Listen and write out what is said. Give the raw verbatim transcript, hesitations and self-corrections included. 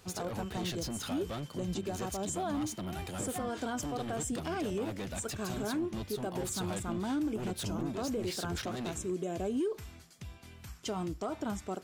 Europäische Zentralbank und die Gesetzgebermaßnahmen ergreifen. Setelah transportasi air, sekarang kita bersama-sama melihat contoh dari transportasi udara yuk. Contoh transportasi